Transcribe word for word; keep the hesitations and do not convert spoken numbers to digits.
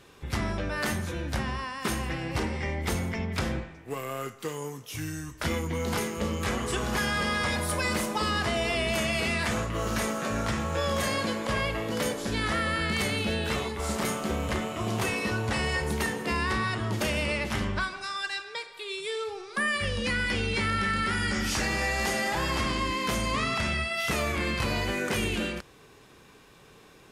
Come out tonight. Why don't you come out? Tonight's Swiss party. Come out. Where the bright moon shines. We'll dance the night away. I'm gonna make you mine. Share, share.